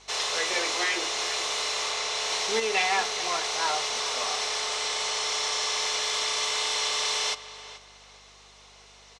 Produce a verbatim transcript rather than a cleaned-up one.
I got a grand, three and a half more thousand.